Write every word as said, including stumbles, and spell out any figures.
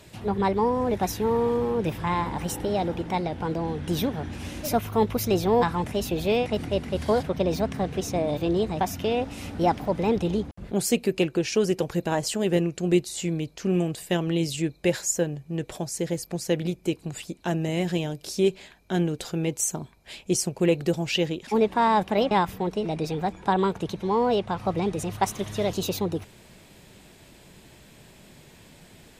Normalement, le patient devra rester à l'hôpital pendant dix jours, sauf qu'on pousse les gens à rentrer chez eux très très très tôt pour que les autres puissent venir parce qu'il y a problème de lit. On sait que quelque chose est en préparation et va nous tomber dessus, mais tout le monde ferme les yeux, personne ne prend ses responsabilités, confie amer et inquiet un autre médecin et son collègue de renchérir. On n'est pas prêt à affronter la deuxième vague par manque d'équipement et par problème des infrastructures qui se sont dégradées.